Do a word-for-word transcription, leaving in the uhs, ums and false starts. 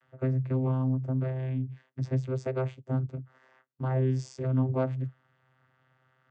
Uma coisa que eu amo também, não sei se você gosta tanto, mas eu não gosto de